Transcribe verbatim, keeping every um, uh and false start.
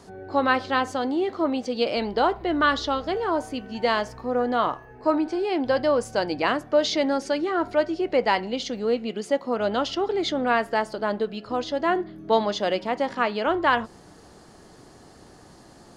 کمک رسانی کمیته امداد به مشاغل آسیب دیده از کرونا. کمیته امداد استان یزد با شناسایی افرادی که به دلیل شیوع ویروس کرونا شغلشون را از دست دادند و بیکار شدند، با مشارکت خیران در